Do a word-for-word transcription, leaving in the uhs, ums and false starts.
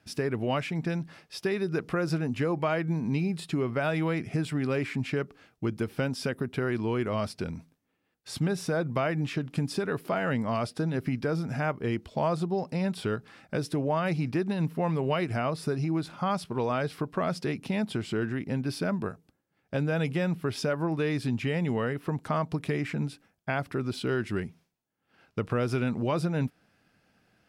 State of Washington stated that President Joe Biden needs to evaluate his relationship with Defense Secretary Lloyd Austin. Smith said Biden should consider firing Austin if he doesn't have a plausible answer as to why he didn't inform the White House that he was hospitalized for prostate cancer surgery in December, and then again for several days in January from complications after the surgery. The president wasn't in